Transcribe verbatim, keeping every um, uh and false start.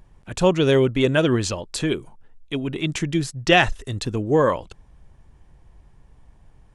I told her there would be another result, too. It would introduce death into the world.